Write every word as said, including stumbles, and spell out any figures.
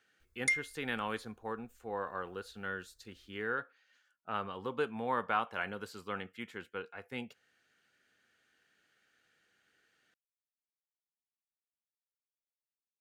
interesting and always important for our listeners to hear um, a little bit more about that. I know this is Learning Futures, but I think